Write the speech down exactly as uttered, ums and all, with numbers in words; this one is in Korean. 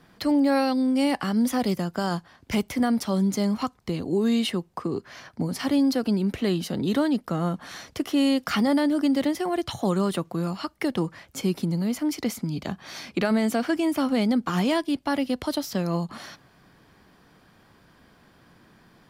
대통령의 암살에다가 베트남 전쟁 확대, 오일 쇼크, 뭐 살인적인 인플레이션 이러니까 특히 가난한 흑인들은 생활이 더 어려워졌고요. 학교도 제 기능을 상실했습니다. 이러면서 흑인 사회에는 마약이 빠르게 퍼졌어요.